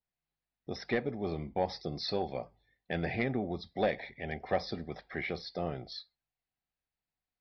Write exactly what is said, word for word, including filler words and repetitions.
The scabbard was embossed in silver, and the handle was black and encrusted with precious stones.